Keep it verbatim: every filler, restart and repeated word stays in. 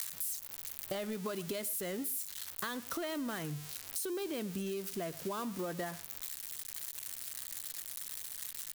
Everybody get sense and clear mind, so make them behave like one brother.